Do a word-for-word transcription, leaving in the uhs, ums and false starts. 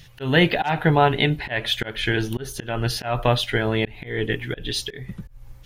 The Lake Acraman Impact Structure is listed on the South Australian Heritage Register.